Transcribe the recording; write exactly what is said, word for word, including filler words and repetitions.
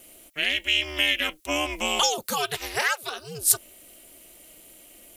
Baby made a boom boom. Oh, good heavens!